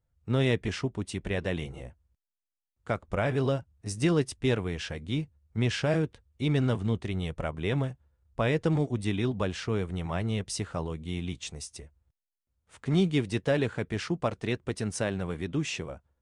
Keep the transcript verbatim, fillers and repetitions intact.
но и опишу пути преодоления. Как правило, сделать первые шаги мешают именно внутренние проблемы, поэтому уделил большое внимание психологии личности. В книге в деталях опишу портрет потенциального ведущего,